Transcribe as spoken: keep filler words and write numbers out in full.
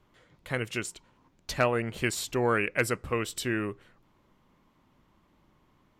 kind of just telling his story as opposed to